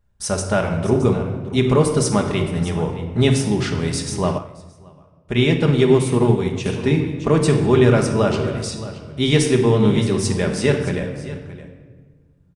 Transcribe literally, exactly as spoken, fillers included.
со старым другом и просто смотреть на него, не вслушиваясь в слова. При этом его суровые черты против воли разглаживались, и если бы он увидел себя в зеркале,